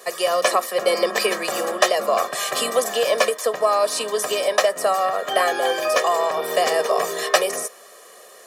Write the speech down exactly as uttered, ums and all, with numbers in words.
A girl tougher than imperial leather. He was getting bitter while she was getting better. Diamonds are forever. Miss